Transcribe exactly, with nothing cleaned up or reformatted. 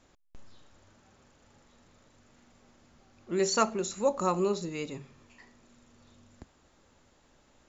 лиса плюс walk равно звери